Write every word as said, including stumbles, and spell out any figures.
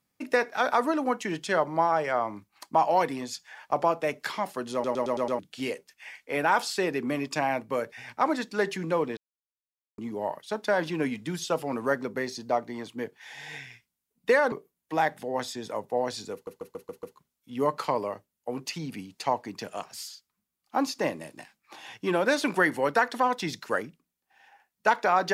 think that I, I really want you to tell my um my audience about that comfort zone don't get. And I've said it many times, but I'm gonna just let you know that you are. Sometimes, you know, you do stuff on a regular basis, Doctor Ian Smith. There are Black voices or voices of, of, of, of, of your color on T V talking to us. I understand that now. You know, there's some great voices. Doctor Fauci's great. Doctor